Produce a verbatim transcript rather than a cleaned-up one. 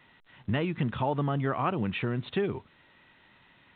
Now you can call them on your auto insurance too.